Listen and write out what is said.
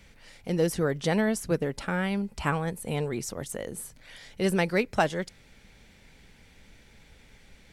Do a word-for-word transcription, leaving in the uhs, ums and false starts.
and those who are generous with their time, talents, and resources. It is my great pleasure to